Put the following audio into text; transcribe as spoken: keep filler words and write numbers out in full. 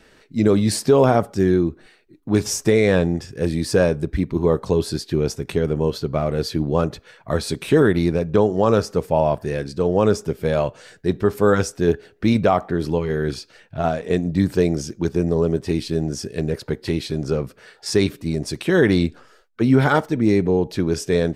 you know, you still have to withstand, as you said, the people who are closest to us, that care the most about us, who want our security, that don't want us to fall off the edge, don't want us to fail. They'd prefer us to be doctors, lawyers, uh, and do things within the limitations and expectations of safety and security. But you have to be able to withstand